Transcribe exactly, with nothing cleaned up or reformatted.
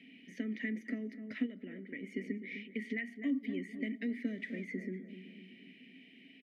sometimes called colorblind racism, is less obvious than overt racism.